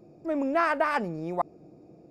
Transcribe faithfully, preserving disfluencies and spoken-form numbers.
ทำไมมึงหน้าด้านอย่างนี้วะ